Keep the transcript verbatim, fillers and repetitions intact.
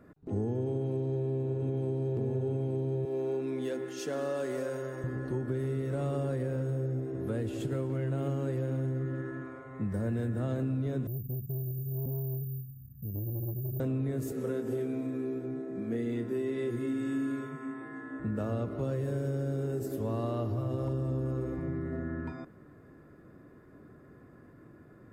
ओम यक्षाय कुबेराय वैश्रवणाय धनधान्य धन्य स्मृतिं मे देहि दापय स्वाहा।